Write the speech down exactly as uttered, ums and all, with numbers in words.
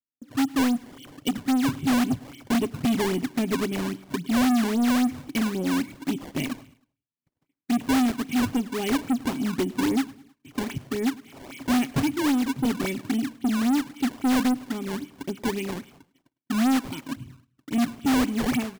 people exhausted and defeated by the demands for doing more and more each day. We say at the pace of life has gotten busier, faster, and that technological advancements do not fulfill their promise of giving us more time. Instead, we have